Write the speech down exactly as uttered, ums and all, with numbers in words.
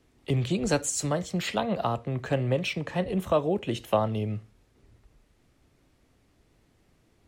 Im Gegensatz zu manchen Schlangenarten können Menschen kein Infrarotlicht wahrnehmen.